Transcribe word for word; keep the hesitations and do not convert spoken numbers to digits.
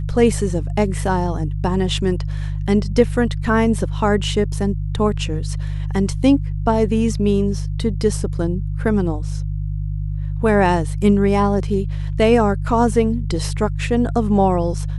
places of exile and banishment, and different kinds of hardships and tortures, and think by these means to discipline criminals. Whereas, in reality, they are causing destruction of morals